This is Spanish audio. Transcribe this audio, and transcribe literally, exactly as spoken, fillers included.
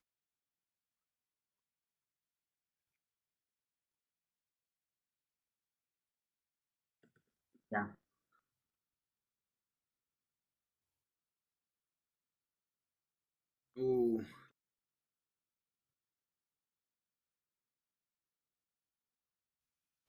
Ya. Uh,